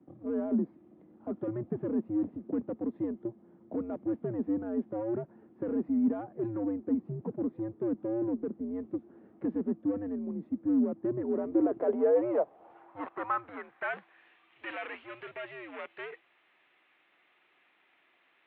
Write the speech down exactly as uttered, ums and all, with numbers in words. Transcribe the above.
reales. Actualmente se recibe el cincuenta por ciento, con la puesta en escena de esta obra se recibirá el noventa y cinco por ciento de todos los vertimientos que se efectúan en el municipio de Iguaté, mejorando la calidad de vida y el tema ambiental de la región del Valle de Iguaté